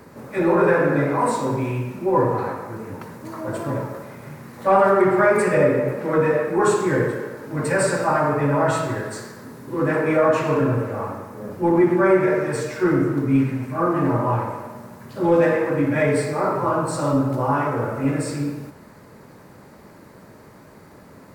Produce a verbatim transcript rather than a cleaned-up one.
in order that we may also be glorified with him. Let's pray. Father, we pray today, Lord, that your Spirit would testify within our spirits, Lord, that we are children of God. Lord, we pray that this truth would be confirmed in our life. And Lord, that it would be based not upon some lie or a fantasy,